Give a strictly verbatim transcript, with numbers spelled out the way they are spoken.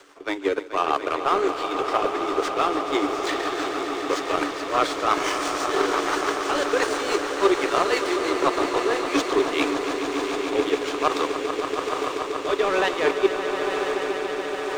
Venghia qua bratanti, do fabili, do flanchi, do flanchi zwłaszcza. Ale w wersji oryginalnej tej bratankowej już trudniej. Mówię, proszę bardzo.